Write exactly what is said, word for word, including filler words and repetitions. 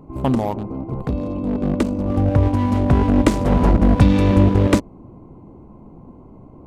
von morgen.